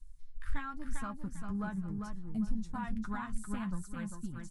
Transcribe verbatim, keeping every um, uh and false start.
crowned himself with blood root, and contrived grass sandals for his feet.